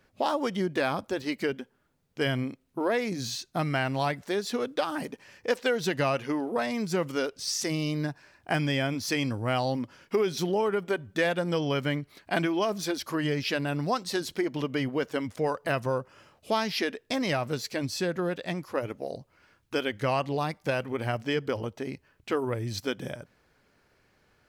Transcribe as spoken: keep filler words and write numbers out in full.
Why would you doubt that he could then raise a man like this who had died? If there's a God who reigns over the seen and the unseen realm, who is Lord of the dead and the living, and who loves his creation and wants his people to be with him forever, why should any of us consider it incredible that a God like that would have the ability to raise the dead?